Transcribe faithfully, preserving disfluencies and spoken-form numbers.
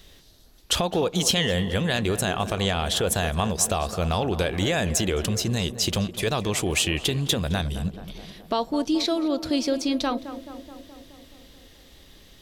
超过一千人仍然留在澳大利亚设在马努斯岛和瑙鲁的离岸激流中心内，其中绝大多数是真正的难民。保护低收入退休金账户